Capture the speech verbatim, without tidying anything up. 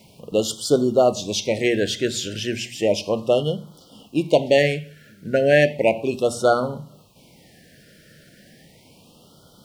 das especialidades das carreiras que esses regimes especiais contêm, e também não é para aplicação